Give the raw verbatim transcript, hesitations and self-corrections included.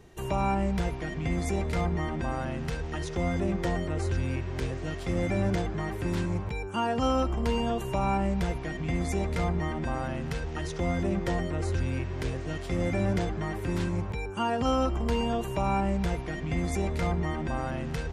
Fine, I've got music on my mind. I'm strolling down the street with a kitten at my feet. I look real fine, I've got music on my mind. I'm strolling down the street with a kitten at my feet. I look real fine, I've got music on my mind.